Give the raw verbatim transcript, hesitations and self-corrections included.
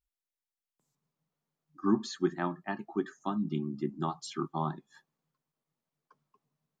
Groups without adequate funding did not survive.